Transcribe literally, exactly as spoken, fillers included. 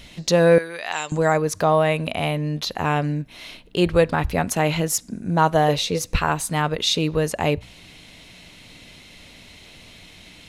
do um, where I was going, and um, Edward, my fiance, his mother, she's passed now, but she was a